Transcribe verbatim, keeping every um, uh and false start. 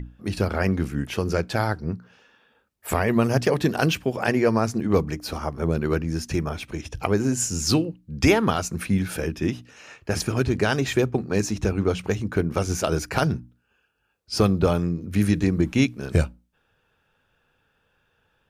mich da reingewühlt, schon seit Tagen. Weil man hat ja auch den Anspruch, einigermaßen Überblick zu haben, wenn man über dieses Thema spricht. Aber es ist so dermaßen vielfältig, dass wir heute gar nicht schwerpunktmäßig darüber sprechen können, was es alles kann, sondern wie wir dem begegnen. Ja.